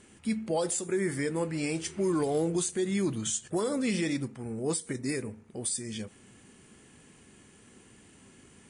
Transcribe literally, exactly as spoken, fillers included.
que pode sobreviver no ambiente por longos períodos. Quando ingerido por um hospedeiro, ou seja,